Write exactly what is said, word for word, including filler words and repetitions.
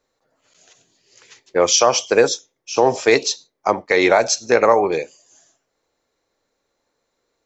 Els sostres són fets amb cairats de roure.